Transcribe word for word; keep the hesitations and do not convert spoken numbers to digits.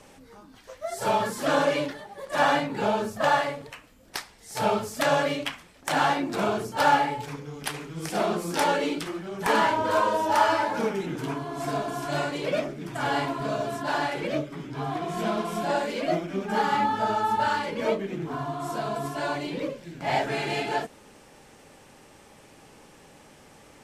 So slowly, time goes by. So slowly, time goes by. So slowly, time goes by. So slowly, time goes by. So slowly, time goes by. So slowly, every little